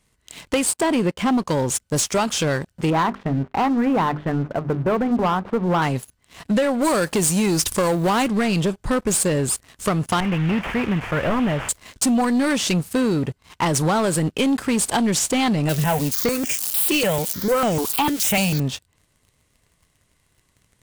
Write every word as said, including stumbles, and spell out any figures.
They study the chemicals, the structure, the actions and reactions of the building blocks of life. Their work is used for a wide range of purposes, from finding new treatments for illness to more nourishing food, as well as an increased understanding of how we think, feel, grow, and change.